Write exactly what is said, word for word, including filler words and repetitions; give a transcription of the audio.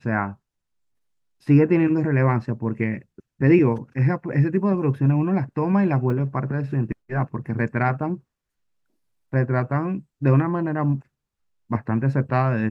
O sea, sigue teniendo relevancia porque, te digo, ese, ese tipo de producciones uno las toma y las vuelve parte de su identidad porque retratan, retratan de una manera bastante acertada de